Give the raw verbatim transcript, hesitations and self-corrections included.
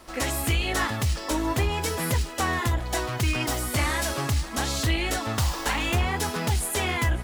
Красиво увидимся в парке, ты на сяду в машину, поеду по сердцу.